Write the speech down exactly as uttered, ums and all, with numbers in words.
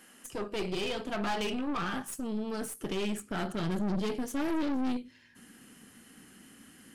que eu peguei, eu trabalhei no máximo umas três, quatro horas no dia, que eu só resolvi